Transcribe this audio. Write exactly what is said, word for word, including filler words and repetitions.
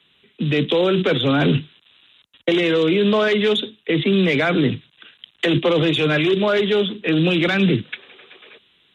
de todo el personal. El heroísmo de ellos es innegable. El profesionalismo de ellos es muy grande.